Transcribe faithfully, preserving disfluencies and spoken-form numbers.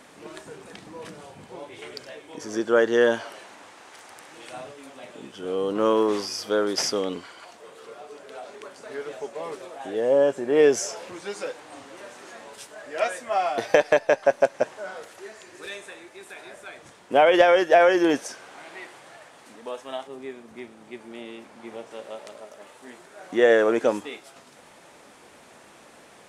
This is it right here. Joe knows very soon. Beautiful boat. Yes, it is. Whose is it? Yes, man. Inside, inside. No, I already, I already, I already do it. The boss man also give, give, give me, give us a, a, a free. Yeah, when we come. Steak.